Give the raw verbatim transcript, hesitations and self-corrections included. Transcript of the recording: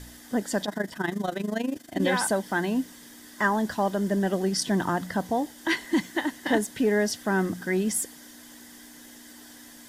like such a hard time lovingly, and yeah. they're so funny. Alan called them the Middle Eastern odd couple because Peter is from Greece.